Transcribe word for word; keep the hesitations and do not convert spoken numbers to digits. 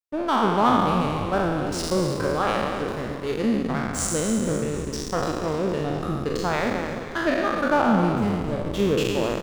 Not long name, let me expose Goliath within the inborn slim, removed his particle and the tire. I had not forgotten the example of the Jewish boy.